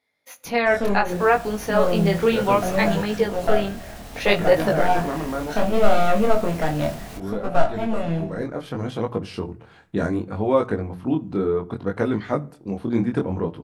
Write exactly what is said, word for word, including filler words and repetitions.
Starred as Rapunzel in the DreamWorks animated film Shrek the Third. خلينا هنا كل كان بقى وبعدين قفشه مالهاش علاقه بالشغل، يعني هو كان المفروض كنت بكلم حد ومفروض ان دي تبقى مراته.